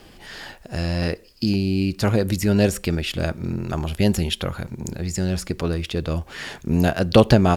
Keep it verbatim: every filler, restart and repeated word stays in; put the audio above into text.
I trochę wizjonerskie, myślę, a może więcej niż trochę, wizjonerskie podejście do, do tematu.